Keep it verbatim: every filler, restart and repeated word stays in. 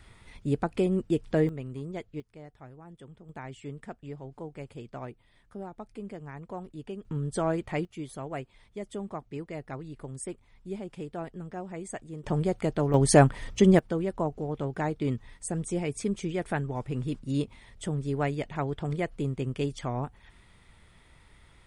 而北京亦對明年一月嘅台灣總統大選給予好高嘅期待。佢話北京嘅眼光已經唔再睇住所謂一中各表嘅九二共識，而係期待能夠喺實現統一嘅道路上進入到一個過渡階段，甚至係簽署一份和平協議，從而為日後統一奠定基礎。